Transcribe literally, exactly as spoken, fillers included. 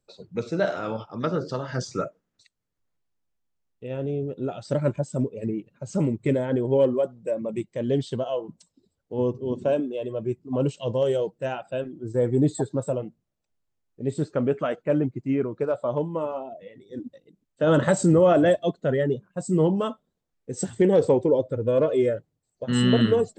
بس لا هو عامة الصراحة حاسس لا. يعني لا الصراحه انا حاسسها م- يعني حاسسها ممكنه يعني، وهو الواد ما بيتكلمش بقى و... و- وفاهم يعني ما بيت... ملوش قضايا وبتاع، فاهم؟ زي فينيسيوس مثلا. فينيسيوس كان بيطلع يتكلم كتير وكده، فهم يعني ال- فاهم. انا حاسس ان هو لا اكتر يعني، حاسس ان هم الصحفيين هيصوتوا له اكتر، ده رايي يعني. وحاسس برضه ان هو امم